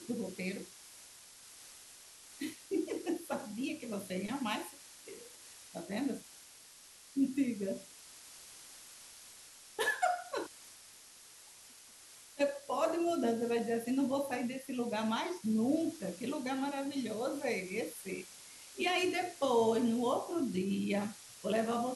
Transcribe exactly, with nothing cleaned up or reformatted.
do roteiro. Sabia que você ia amar esse roteiro. Tá vendo? Antiga. Você pode mudar, você vai dizer assim, não vou sair desse lugar mais nunca. Que lugar maravilhoso é esse? E aí depois, no outro dia, vou levar